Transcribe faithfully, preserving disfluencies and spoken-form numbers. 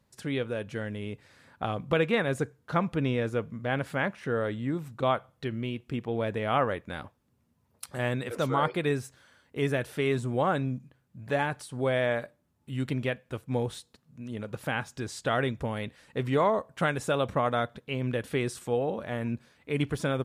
three of that journey. Uh, but again, as a company, as a manufacturer, you've got to meet people where they are right now. And if that's the market right. is is at phase one, that's where you can get the most, you know, the fastest starting point. If you're trying to sell a product aimed at phase four and eighty percent of the